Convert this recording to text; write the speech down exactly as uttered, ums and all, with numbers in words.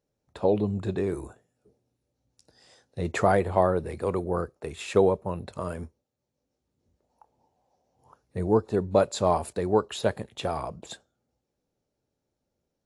told them to do. They tried hard, they go to work, they show up on time. They work their butts off, they work second jobs.